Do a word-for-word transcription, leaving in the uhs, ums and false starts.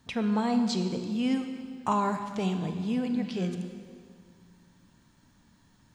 to remind you that you are family, you and your kids.